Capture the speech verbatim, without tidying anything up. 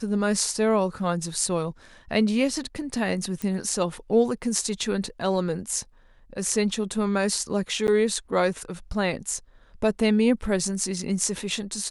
to the most sterile kinds of soil, and yet it contains within itself all the constituent elements essential to a most luxurious growth of plants, but their mere presence is insufficient to